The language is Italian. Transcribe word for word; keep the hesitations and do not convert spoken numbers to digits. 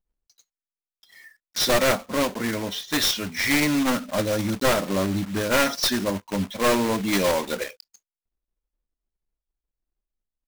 Sarà proprio lo stesso Jin ad aiutarla a liberarsi dal controllo di Ogre.